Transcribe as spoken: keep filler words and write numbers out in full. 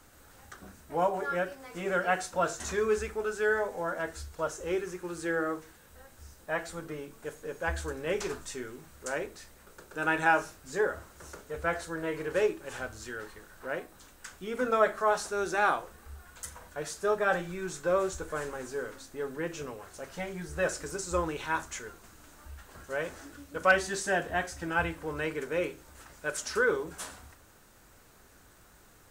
What would, if either x plus two is equal to zero or x plus eight is equal to zero, x would be, if, if x were negative two, right, then I'd have zero. If x were negative eight, I'd have zero here, right? Even though I cross those out, I still got to use those to find my zeros, the original ones. I can't use this because this is only half true, right? If I just said x cannot equal negative eight, that's true,